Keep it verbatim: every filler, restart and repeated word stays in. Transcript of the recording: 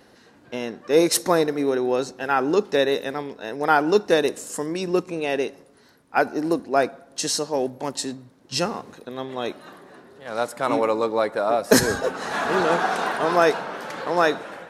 And they explained to me what it was, and I looked at it, and, I'm, and when I looked at it, from me looking at it, I, it looked like just a whole bunch of junk. And I'm like... Yeah, that's kind of what it looked like to us, too. You know, I'm like, I'm like,